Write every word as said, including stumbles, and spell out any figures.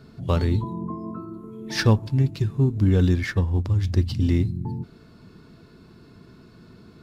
পারে। স্বপ্নে কেহ বিড়ালের সহবাস দেখিলে